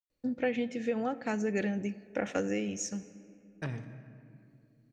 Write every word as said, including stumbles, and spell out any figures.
Pra gente ver uma casa grande pra fazer isso. É.